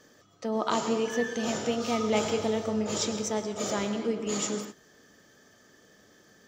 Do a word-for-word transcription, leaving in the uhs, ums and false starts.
तो आप ये देख सकते हैं पिंक एंड ब्लैक के कलर कॉम्बिनेशन के साथ जो डिज़ाइनिंग हुई भी है शूज़